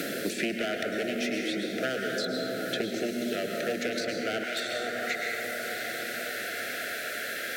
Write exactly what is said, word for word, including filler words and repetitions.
with feedback of many chiefs and departments to include uh, projects like Baptist